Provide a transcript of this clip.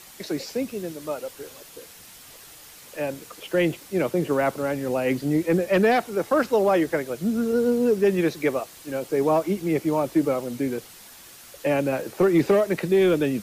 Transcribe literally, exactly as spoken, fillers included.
actually sinking in the mud up here like this. And strange, you know, things are wrapping around your legs. And you, and, and after the first little while, you're kind of going, then you just give up. You know, say, well, eat me if you want to, but I'm going to do this. And uh, th you throw it in a canoe, and then you